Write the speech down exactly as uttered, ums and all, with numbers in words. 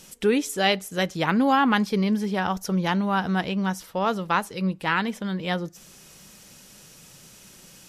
durch seit seit Januar. Manche nehmen sich ja auch zum Januar immer irgendwas vor. So war es irgendwie gar nicht, sondern eher so